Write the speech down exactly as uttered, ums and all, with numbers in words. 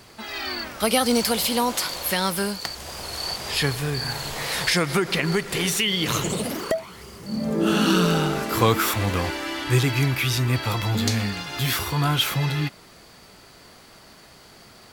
Regarde une étoile filante, fais un vœu. Je veux... Je veux qu'elle me désire. Ah, croque fondant. Des légumes cuisinés par bon Dieu. Du fromage fondu.